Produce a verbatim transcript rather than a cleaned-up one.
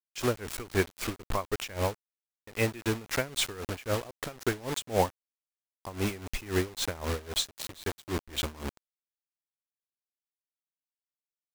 Let it filter through the proper channel and ended in the transfer of Michelle upcountry once more on the imperial salary of sixty-six rupees a month.